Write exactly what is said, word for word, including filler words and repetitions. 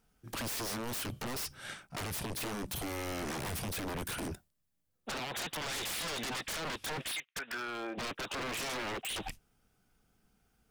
précisément sur place à la frontière entre la frontière de l'Ukraine. Alors en fait, on a ici des médecins de tout type de, de pathologie.